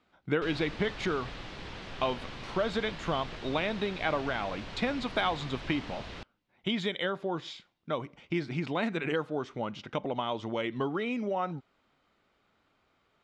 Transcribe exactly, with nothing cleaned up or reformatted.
There is a picture of President Trump landing at a rally, tens of thousands of people. He's in Air Force, no, he's, he's landed at Air Force One just a couple of miles away. Marine One.